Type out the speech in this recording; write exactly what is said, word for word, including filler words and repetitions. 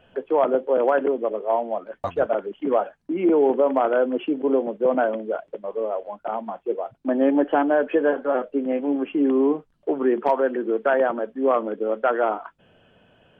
တချို့ကလည်းတွေ့ဝိုက်လို့တော့၎င်းမှလည်းဖြတ်တာတွေရှိပါတယ်။ ဒီဟိုဘက်မှာလည်းမရှိဘူးလို့မပြောနိုင်ဘူးကြကျွန်တော်တို့ကဝန်ခံမှာဖြစ်ပါတယ်။မငြိမ်မချမ်းတဲ့ဖြစ်တဲ့အတွက်တည်ငြိမ်မှုမရှိဘူးဥပဒေဖောက်တဲ့လူတွေတိုက်ရမယ်ပြုရမယ်ဆိုတော့တက်က